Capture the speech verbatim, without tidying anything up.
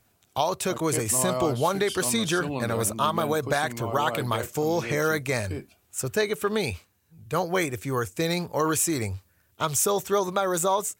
All it took was a simple one-day procedure, and I was on my way back to rocking my full hair again. So take it from me. Don't wait if you are thinning or receding. I'm so thrilled with my results,